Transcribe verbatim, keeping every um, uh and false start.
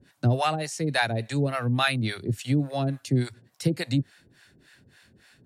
Now, while I say that, I do want to remind you, if you want to take a deep